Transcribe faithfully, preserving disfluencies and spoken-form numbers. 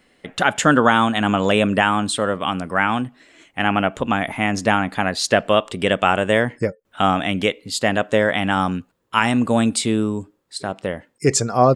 I've turned around and I'm going to lay him down sort of on the ground, and I'm going to put my hands down and kind of step up to get up out of there. Yep. Um, and get stand up there. And um, I am going to stop there. It's an odd